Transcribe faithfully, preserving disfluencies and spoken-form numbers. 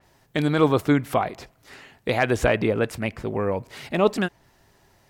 in the middle of a food fight. They had this idea, let's make the world. And ultimately,